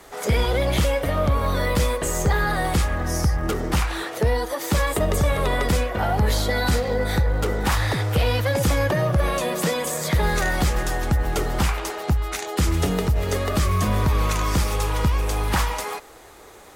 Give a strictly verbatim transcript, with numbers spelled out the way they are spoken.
Didn't hear the warning signs. Through the flies into the ocean. Gave into the waves this time.